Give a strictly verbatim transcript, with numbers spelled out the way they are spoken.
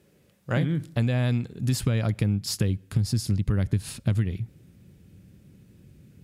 right? Mm-hmm. And then this way I can stay consistently productive every day.